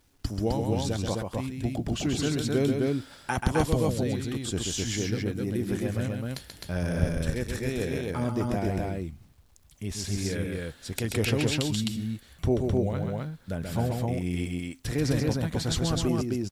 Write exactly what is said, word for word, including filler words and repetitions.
pouvoir vous apporter beaucoup pour ceux et celles qui veulent approfondir tout ce sujet-là, il est vraiment euh, très, très en détail. Et c'est, euh, c'est quelque chose qui, pour, pour moi, dans le fond, est très important que ce soit en business.